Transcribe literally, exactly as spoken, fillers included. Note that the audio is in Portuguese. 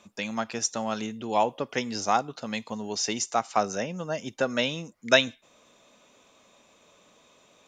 Tem uma questão ali do autoaprendizado também quando você está fazendo, né? E também da